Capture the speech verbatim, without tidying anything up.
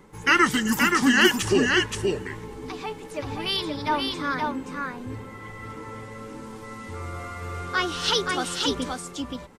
Anything you can create, create for me. I hope it's a really long time. Long time. I hate our stupid, stupid